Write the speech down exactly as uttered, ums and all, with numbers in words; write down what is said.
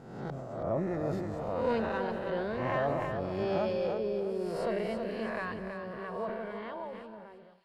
Ou entrar na França e sobreviver na rua.